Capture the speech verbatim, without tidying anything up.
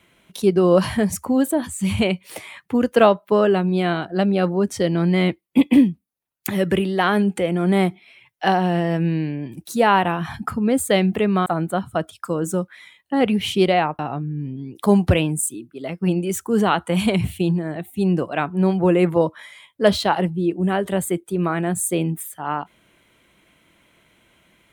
Chiedo scusa se purtroppo la mia la mia voce non è ehm, brillante, non è, ehm, chiara come sempre, ma abbastanza faticoso, ehm, riuscire a mhmm, comprensibile. Quindi scusate fin fin d'ora, non volevo lasciarvi un'altra settimana senza